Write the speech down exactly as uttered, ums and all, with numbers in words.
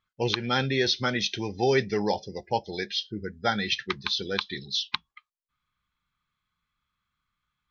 Ozymandias managed to avoid the wrath of Apocalypse, who had vanished with the Celestials.